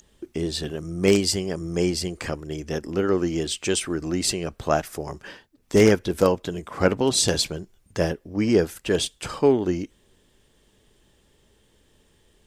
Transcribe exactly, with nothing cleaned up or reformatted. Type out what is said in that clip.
is an amazing, amazing company that literally is just releasing a platform. They have developed an incredible assessment that we have just totally